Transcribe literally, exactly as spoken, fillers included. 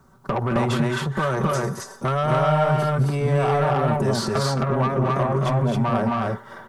Combination, but, but uh, yeah, I don't want this. I don't, why, why would you want my, my